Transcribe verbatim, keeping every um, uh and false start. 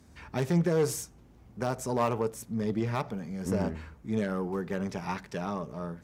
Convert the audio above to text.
I think there's that's a lot of what's maybe happening is mm. that, you know, we're getting to act out our